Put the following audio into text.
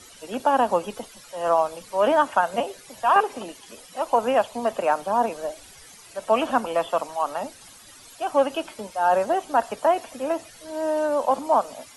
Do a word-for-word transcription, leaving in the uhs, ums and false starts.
επειδή η παραγωγή τεστοστερόνης μπορεί να φανεί και σε άλλες ηλικίες. Έχω δει, ας πούμε, τριαντάριδες με πολύ χαμηλές ορμόνες και έχω δει και εξηντάριδες με αρκετά υψηλές ε, ορμόνες.